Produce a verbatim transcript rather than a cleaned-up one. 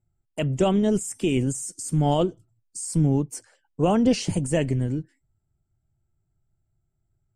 Abdominal scales small, smooth, roundish hexagonal.